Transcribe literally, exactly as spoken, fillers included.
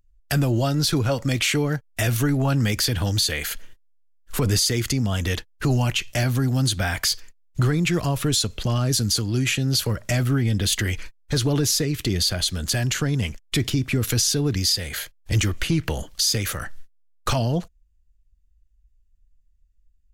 and the ones who help make sure everyone makes it home safe. For the safety-minded who watch everyone's backs, Grainger offers supplies and solutions for every industry, as well as safety assessments and training to keep your facilities safe and your people safer. Call